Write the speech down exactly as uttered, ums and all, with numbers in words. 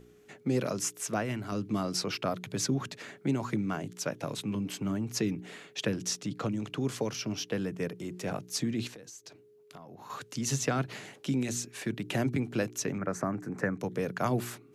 Mehr als zweieinhalb Mal so stark besucht wie noch im Mai zweitausendneunzehn, stellt die Konjunkturforschungsstelle der E T H Zürich fest. Auch dieses Jahr ging es für die Campingplätze im rasanten Tempo bergauf.